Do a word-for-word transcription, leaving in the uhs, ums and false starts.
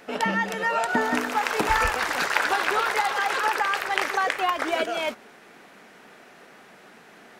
Tangan dulu, tangan sepertinya Beduk dan Aiko sangat menikmati hadiahnya.